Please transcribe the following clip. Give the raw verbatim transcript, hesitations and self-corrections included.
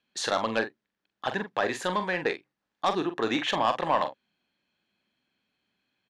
ശ്രമങ്ങൾ, അതിന് പരിശ്രമം വേണ്ടേ? അതൊരു പ്രതീക്ഷ മാത്രമാണോ?